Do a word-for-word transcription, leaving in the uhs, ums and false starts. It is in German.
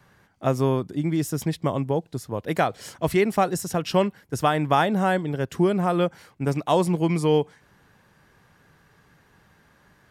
Also irgendwie ist das nicht mehr on vogue, das Wort. Egal. Auf jeden Fall ist es halt schon, das war in Weinheim, in der Turnhalle und da sind außenrum so